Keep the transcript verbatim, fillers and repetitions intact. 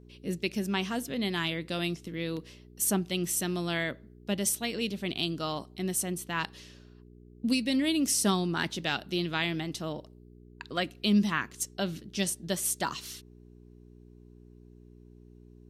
is because my husband and I are going through something similar, but a slightly different angle, in the sense that we've been reading so much about the environmental like impact of just the stuff.